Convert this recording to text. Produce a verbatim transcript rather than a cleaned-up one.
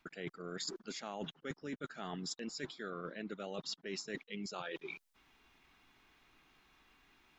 partakers, the child quickly becomes insecure and develops basic anxiety.